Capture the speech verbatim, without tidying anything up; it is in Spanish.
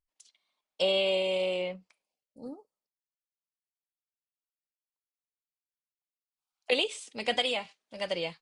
Eh, mm, ¿Feliz? Me encantaría, me encantaría.